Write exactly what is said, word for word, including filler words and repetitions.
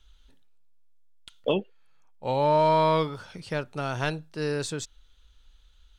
oh. og hérna hendið þessu